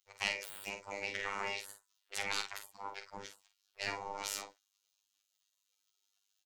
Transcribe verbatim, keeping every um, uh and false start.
três, cinco milhões de macacóbicos. Eu uso.